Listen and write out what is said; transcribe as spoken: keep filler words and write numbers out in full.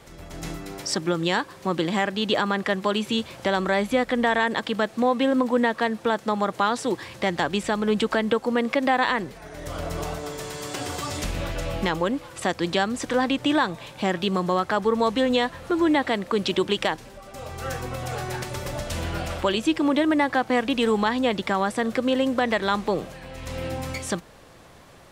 Sebelumnya, mobil Herdi diamankan polisi dalam razia kendaraan akibat mobil menggunakan plat nomor palsu dan tak bisa menunjukkan dokumen kendaraan. Namun, satu jam setelah ditilang, Herdi membawa kabur mobilnya menggunakan kunci duplikat. Polisi kemudian menangkap Herdi di rumahnya di kawasan Kemiling, Bandar Lampung.